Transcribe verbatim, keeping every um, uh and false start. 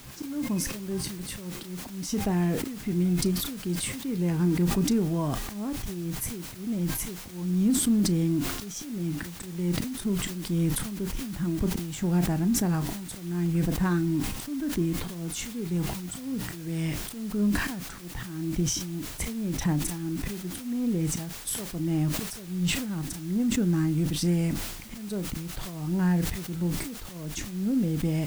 金公司的去去给公司的日本民间做给处理了很多国际我而的在对内在国民松人给市民各种的通促中给冲突天堂不的说话的人在了工作呢也不堂冲突的头处理了工作各位中共卡出堂的心参与参战配合中美来讲说不呢或者你说上怎么样就呢也不是看着的头俺配合路口头穷有没别